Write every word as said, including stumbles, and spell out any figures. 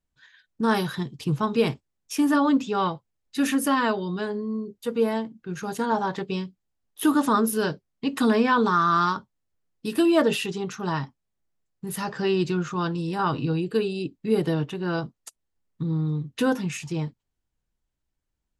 那也很挺方便。现在问题哦，就是在我们这边，比如说加拿大这边，租个房子，你可能要拿一个月的时间出来，你才可以，就是说你要有一个一月的这个嗯折腾时间。